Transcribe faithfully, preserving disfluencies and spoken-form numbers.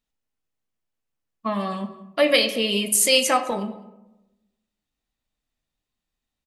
Ờ, ơi vậy thì suy cho cùng